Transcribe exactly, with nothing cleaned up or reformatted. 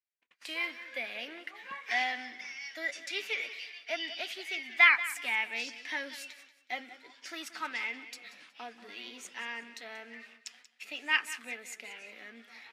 Do you think, um, do, do you think, um, if you think that's scary, post, um, please comment on these, and um, if you think that's really scary, um,